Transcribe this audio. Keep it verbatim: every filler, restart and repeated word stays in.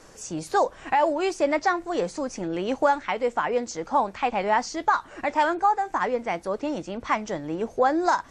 起诉。而吴玉贤的丈夫也诉请离婚，还对法院指控太太对他施暴。而台湾高等法院在昨天已经判准离婚了。